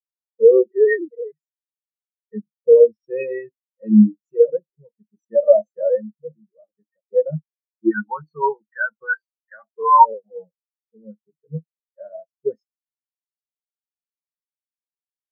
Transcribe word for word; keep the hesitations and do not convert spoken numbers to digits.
todo que entre. Entonces, el cierre como que se cierra hacia adentro en lugar de hacia afuera, y el bolso queda todo, queda todo como, como decirlo, uh, pues,